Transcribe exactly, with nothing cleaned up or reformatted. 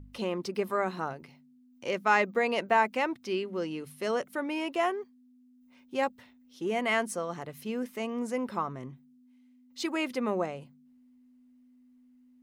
came to give her a hug. "If I bring it back empty, will you fill it for me again?" Yep, he and Ansel had a few things in common. She waved him away.